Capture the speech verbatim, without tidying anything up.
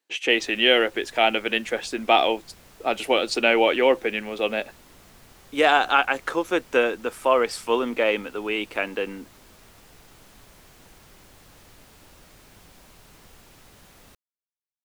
chasing Europe, it's kind of an interesting battle. I just wanted to know what your opinion was on it. Yeah, I, I covered the, the Forest Fulham game at the weekend, and